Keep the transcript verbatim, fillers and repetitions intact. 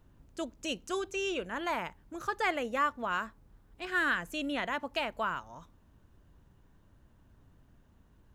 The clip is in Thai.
จุกจิกจู้จี้อยู่นั่นแหละมึงเข้าใจอะไรยากวะไอ้ห่าซีเนียร์ได้เพราะแก่กว่าหรอ